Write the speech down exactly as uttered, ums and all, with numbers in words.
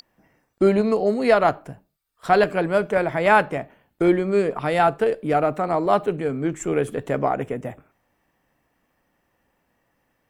Ölümü o mu yarattı? Halakal mevte vel hayate. Ölümü, hayatı yaratan Allah'tır diyor Mülk suresinde Tebareke'de.